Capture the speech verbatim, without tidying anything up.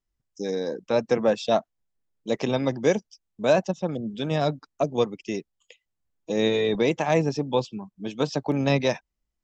آه، تلات ارباع الشعب. لكن لما كبرت بدات افهم ان الدنيا أج- اكبر بكتير. آه، بقيت عايز اسيب بصمه، مش بس اكون ناجح